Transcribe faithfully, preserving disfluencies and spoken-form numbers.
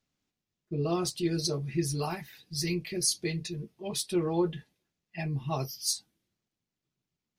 The last years of his life Zenker spent in Osterode am Harz.